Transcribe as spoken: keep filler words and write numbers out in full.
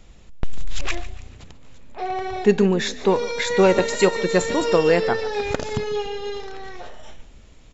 Ты думаешь, что, что это все, кто тебя создал, это?